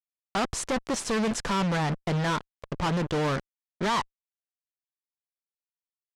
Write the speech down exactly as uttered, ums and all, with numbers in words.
Up stepped the servant's comrade, and knocked upon the door. Rat!